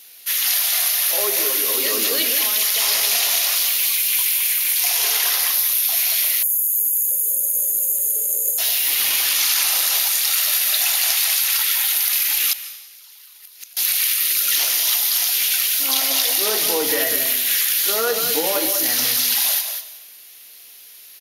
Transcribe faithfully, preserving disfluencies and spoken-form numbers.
Oh, yo, yo, yo, yo. Good boy, darling. Good boy, Daddy. Good boy, Sammy.